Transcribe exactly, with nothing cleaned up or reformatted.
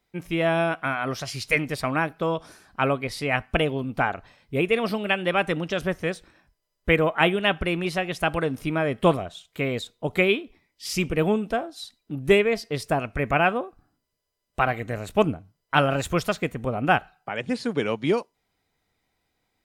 a los asistentes a un acto, a lo que sea, preguntar. Y ahí tenemos un gran debate muchas veces, pero hay una premisa que está por encima de todas, que es, ok, si preguntas, debes estar preparado para que te respondan a las respuestas que te puedan dar. Parece súper obvio,